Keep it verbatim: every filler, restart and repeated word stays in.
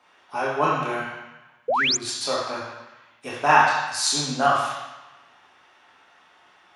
I wonder, mused Circa, if that is soon enough.